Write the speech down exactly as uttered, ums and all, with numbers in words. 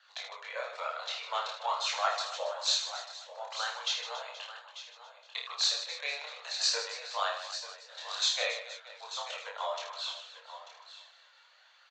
It would be over, and he might at once write to Florence. What language he write? It would simply be necessary in his life, and his escape would not have been arduous.